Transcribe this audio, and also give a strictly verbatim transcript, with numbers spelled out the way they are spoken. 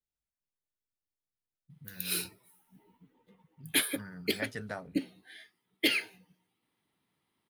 Ừ. Ừ, ngay trên đầu.